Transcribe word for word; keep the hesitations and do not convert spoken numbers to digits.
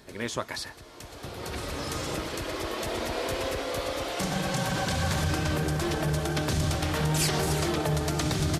Regreso a casa.